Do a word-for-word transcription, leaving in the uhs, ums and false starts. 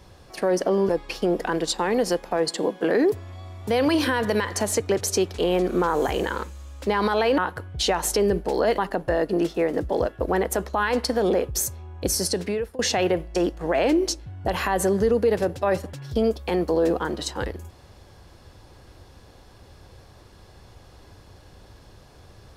throws a little pink undertone as opposed to a blue. Then we have the Matte-tastic lipstick in Marlena. Now Marlena, just in the bullet, like a burgundy here in the bullet, but when it's applied to the lips, it's just a beautiful shade of deep red that has a little bit of a both pink and blue undertone.